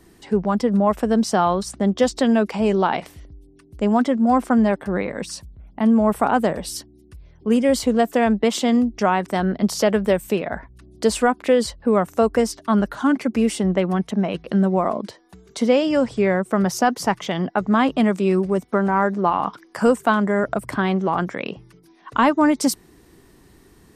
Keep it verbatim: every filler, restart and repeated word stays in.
who wanted more for themselves than just an okay life. They wanted more from their careers and more for others. Leaders who let their ambition drive them instead of their fear. Disruptors who are focused on the contribution they want to make in the world. Today you'll hear from a subsection of my interview with Bernard Law, co-founder of Kind Laundry. I wanted to